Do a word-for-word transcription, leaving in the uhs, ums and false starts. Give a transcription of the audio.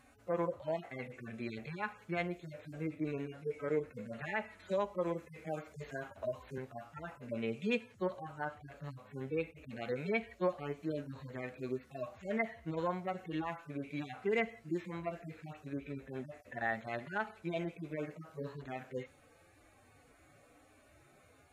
करोड़ और ऐड कर दिया गया, यानी कि अभी भी नब्बे करोड़ के बजाय सौ करोड़ के खर्च के साथ ऑप्शन का पार्ट बनेगी। तो अब बात करते हैं ऑप्शन डेट के बारे में। तो आईपीएल दो हजार चौबीस का ऑप्शन नवंबर के लास्ट वीक या फिर दिसंबर के फर्स्ट वीक में कंडक्ट कराया जाएगा, यानी कि वर्ल्ड कप दो हजार तेईस